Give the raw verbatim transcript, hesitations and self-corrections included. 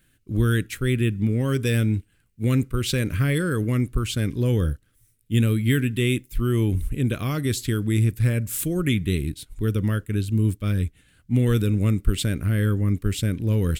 where it traded more than one percent higher or one percent lower. You know, year to date through into August here, we have had forty days where the market has moved by more than one percent higher, one percent lower.